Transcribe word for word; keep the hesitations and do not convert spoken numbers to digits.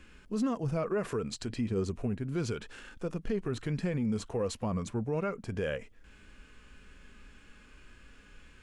was not without reference to Tito's appointed visit that the papers containing this correspondence were brought out today.